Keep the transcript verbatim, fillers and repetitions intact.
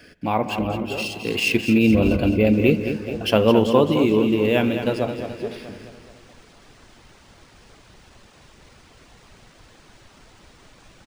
ما اعرفش ما اعرفش الشيف مين ولا كان بيعمل ايه. اشغله قصادي يقول لي اعمل كذا.